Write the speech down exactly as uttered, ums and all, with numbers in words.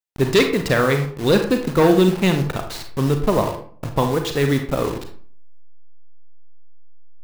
The dignitary lifted the golden handcuffs from the pillow upon which they reposed.